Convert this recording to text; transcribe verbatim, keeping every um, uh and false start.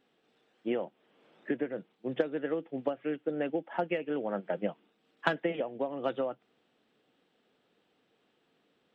이어 그들은 문자 그대로 돈바스를 끝내고 파괴하기를 원한다며 한때 영광을 가져왔